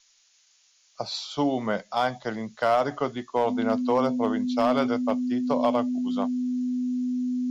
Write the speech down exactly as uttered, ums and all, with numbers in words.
Assume anche l'incarico di coordinatore provinciale del partito a Ragusa.